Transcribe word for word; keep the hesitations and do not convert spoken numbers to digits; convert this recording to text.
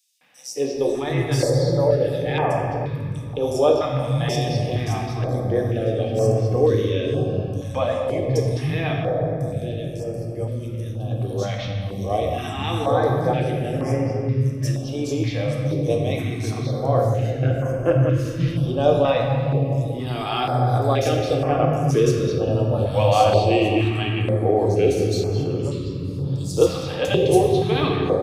is the way that it started out. It wasn't a mass chaos, like you didn't know the whole story yet, but you could tell that it was going in that direction, right? And I like documentaries and T V shows that make you feel smart. You know, like, you know, I, I like I'm some kind of businessman. I'm like, well, I see he's making more businesses. This is headed towards failure.